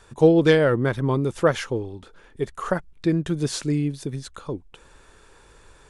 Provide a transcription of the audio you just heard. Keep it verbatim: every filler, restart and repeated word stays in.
Cold air met him on the threshold. It crept into the sleeves of his coat.